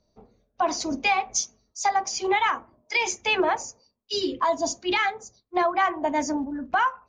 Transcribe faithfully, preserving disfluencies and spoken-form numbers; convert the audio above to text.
Per sorteig, seleccionarà tres temes i els aspirants n'hauran de desenvolupar